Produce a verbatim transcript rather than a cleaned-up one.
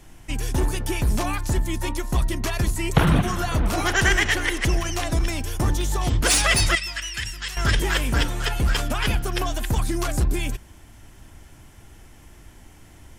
You can kick rocks if you think you're fucking better. See, I will outwork you, turn you to an enemy. Hurt you so bad, you're gonna need some therapy. I got the motherfucking recipe.